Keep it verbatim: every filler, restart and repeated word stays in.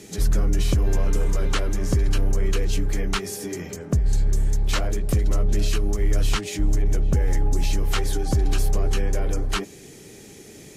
Just come to show all of my diamonds in a way that you can't miss it. Try to take my bitch away, I'll shoot you in the back. Wish your face was in the spot that I done picked.